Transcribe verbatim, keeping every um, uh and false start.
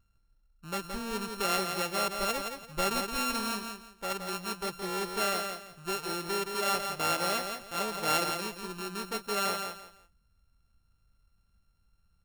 मशहूर शहर जगह पर बड़ी पीढ़ी पर निजी बसोस है जो ओदे इतिहास बारे और गाड़ी सुनी नहीं सकिया।